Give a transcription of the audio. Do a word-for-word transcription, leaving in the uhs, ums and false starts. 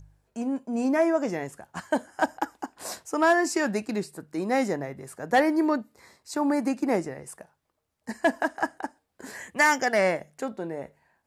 い、いないわけじゃないですか。その話をできる人っていないじゃないですか。誰にも証明できないじゃないですか。なんかね、ちょっとね、